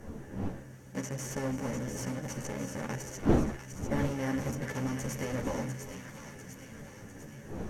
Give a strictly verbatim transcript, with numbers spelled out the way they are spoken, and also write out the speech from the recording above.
This is so important, this is so necessary for us. Running Man has become unsustainable.